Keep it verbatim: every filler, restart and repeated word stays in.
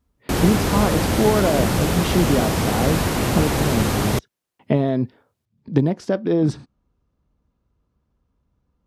It's hot. It's Florida. Like, you shouldn't be outside. one hundred percent. And the next step is